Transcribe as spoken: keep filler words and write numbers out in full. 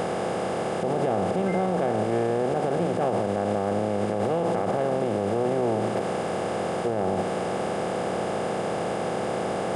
怎么讲？乒乓感觉那个力道很难拿捏，有时候打太用力，有时候又，对啊。